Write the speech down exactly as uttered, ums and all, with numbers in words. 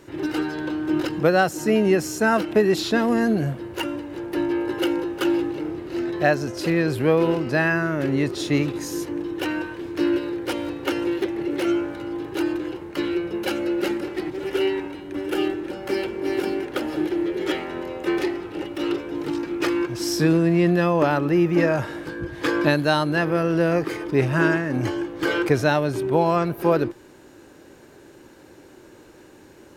But I seen your self-pity showing as the tears rolled down your cheeks. Soon you know I'll leave you and I'll never look behind, 'cause I was born for the